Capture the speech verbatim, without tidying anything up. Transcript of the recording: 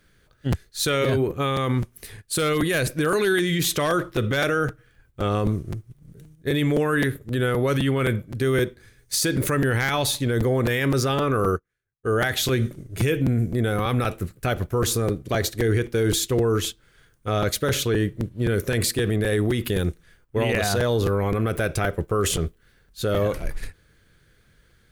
So, yeah. um, so yes, the earlier you start, the better. Um, anymore, you, you know, whether you want to do it sitting from your house, you know, going to Amazon or, or actually hitting, you know, I'm not the type of person that likes to go hit those stores, uh, especially, you know, Thanksgiving Day weekend where all yeah. the sales are on. I'm not that type of person. So, yeah.